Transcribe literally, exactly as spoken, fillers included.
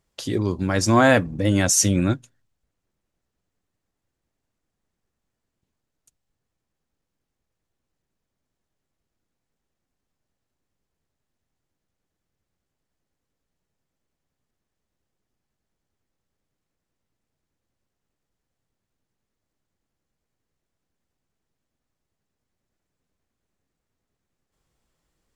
Aquilo, mas não é bem assim, né?